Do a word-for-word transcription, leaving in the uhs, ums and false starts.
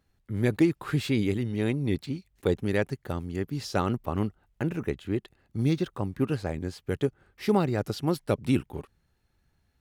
مےٚ گٔیۍ خوشی ییٚلہ میٲنۍ نیٚچِوۍ پٔتمہ ریتہٕ کامیٲبی سان پنن under graduate major computer science پیٹھٕ شماریاتس منٛز تبدیل کوٚر۔